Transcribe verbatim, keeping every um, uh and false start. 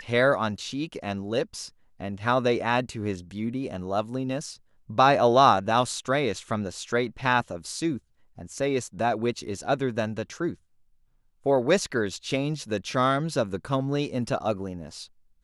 hair on cheek and lips, and how they add to his beauty and loveliness? By Allah, thou strayest from the straight path of sooth, and sayest that which is other than the truth. For whiskers change the charms of the comely into ugliness.